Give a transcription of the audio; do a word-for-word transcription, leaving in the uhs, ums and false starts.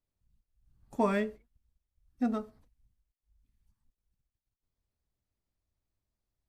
怖い。やだ。